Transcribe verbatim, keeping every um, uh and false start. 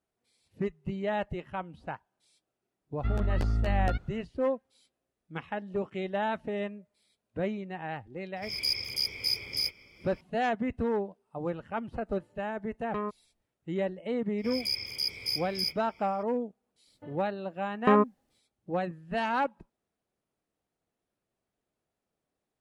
في الديات خمسة، وهنا السادس محل خلاف بين أهل العلم. فالثابت أو الخمسة الثابتة هي الإبل والبقر والغنم والذهب